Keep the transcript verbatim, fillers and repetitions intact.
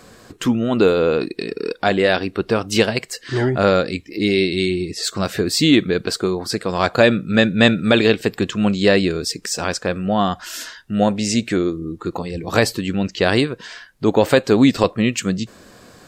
tout le monde euh, allait à Harry Potter direct, oui. euh, et, et, et c'est ce qu'on a fait aussi, parce qu'on sait qu'on aura quand même, même, même malgré le fait que tout le monde y aille, c'est que ça reste quand même moins, moins busy que, que quand il y a le reste du monde qui arrive. Donc en fait, oui, trente minutes, je me dis